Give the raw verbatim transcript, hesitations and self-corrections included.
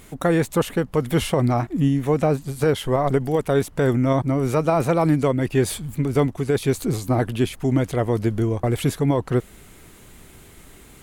Puka jest troszkę podwyższona i woda zeszła, ale błota jest pełno. No, zalany domek jest, w domku też jest znak, gdzieś pół metra wody było, ale wszystko mokre.